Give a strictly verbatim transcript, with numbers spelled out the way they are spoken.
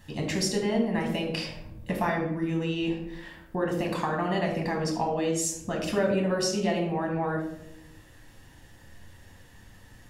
interested in. And I think if I really were to think hard on it, I think I was always, like, throughout university, getting more and more